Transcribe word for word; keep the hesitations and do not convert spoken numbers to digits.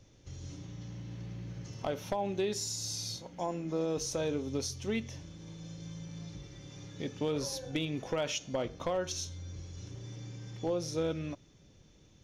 I found this on the side of the street. It was being crashed by cars. It was an